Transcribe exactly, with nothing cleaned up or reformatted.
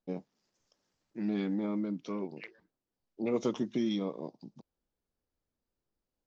Bon. Mais, mais en même temps, bon. Mais en tant que pays, en- en-